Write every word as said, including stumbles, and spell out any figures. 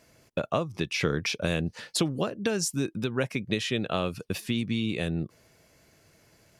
of the church. And so what does the, the recognition of Phoebe and